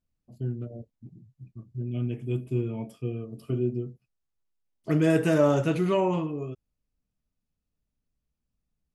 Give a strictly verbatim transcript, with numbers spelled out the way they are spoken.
une, une anecdote euh, entre, entre les deux. Mais t'as, t'as toujours,